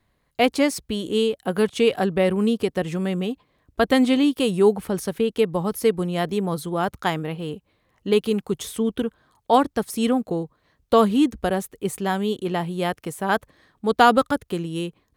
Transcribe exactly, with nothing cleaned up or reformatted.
H S P اے اگرچہ البیرونی کے ترجمے میں پتنجلی کے یوگ فلسفے کے بہت سے بنیادی موضوعات قائم رہے، لیکن کچھ سوتر اور تفسیروں کو توحید پرست اسلامی الہیات کے ساتھ مطابقت کے لیے